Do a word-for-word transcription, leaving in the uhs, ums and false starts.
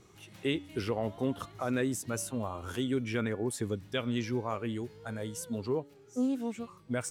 et je rencontre Anaïs Masson à Rio de Janeiro. C'est votre dernier jour à Rio. Anaïs, bonjour. Oui, bonjour. Merci.